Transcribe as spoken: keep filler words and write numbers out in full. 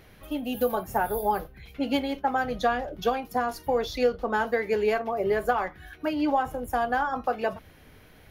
hindi dumagsa roon. Iginit naman ni Joint Task Force Shield Commander Guillermo Eleazar, may iwasan sana ang paglabas